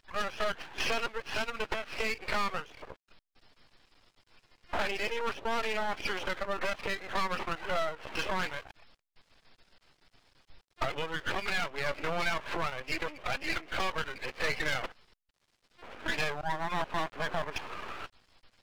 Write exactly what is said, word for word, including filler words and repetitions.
We're going to start, send them, send them to Bethgate and Commerce. I need any responding officers that come to Bethgate and Commerce for uh, assignment. Alright, well, they're coming out. We have no one out front. I need them, I need them covered and, and taken out. three day one, I'm off, off, back off.